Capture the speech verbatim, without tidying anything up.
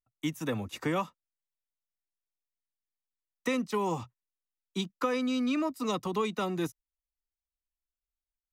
いつでも聞くよ。店長、いっかいに荷物が届いたんです。